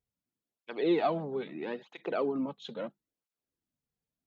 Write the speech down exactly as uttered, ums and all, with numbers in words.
طب إيه أول يعني تفتكر أول ماتش جربت